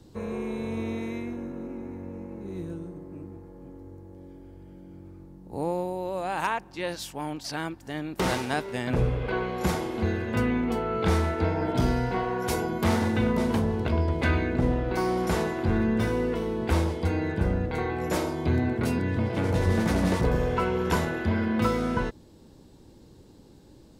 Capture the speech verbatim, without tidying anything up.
Oh, I just want something for nothing.